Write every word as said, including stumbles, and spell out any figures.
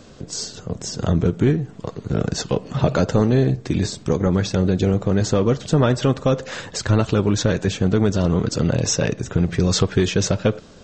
ამბები ეს იყო ჰაკათონი დილის პროგრამაში სამდენჯერმე მქონია საუბარი თუმცა მაინც რომ ვთქვათ ეს განახლებული საიტის შემდეგ მე ძალიან მომეწონა ეს საიტი თქვენი ფილოსოფიის შესახებ